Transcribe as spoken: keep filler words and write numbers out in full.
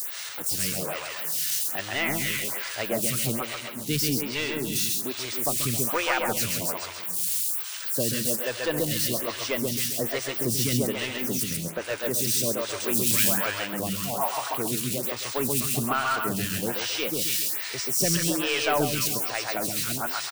And then I get fucking This Is News, which is fucking free advertising. So they've, they've done this like a gender, as if it's a gender neutral thing, but they've just decided to rebrand it like, oh fuck it, we can get this free fucking marketing and all this shit. It's seventy years old, this potato cunt.